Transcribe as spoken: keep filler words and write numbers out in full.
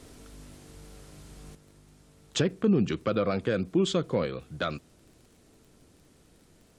Cek penunjuk pada rangkaian pulsa koil dan